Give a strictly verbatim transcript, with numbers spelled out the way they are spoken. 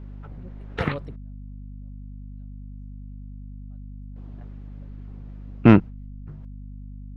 Erotic love. Hmm.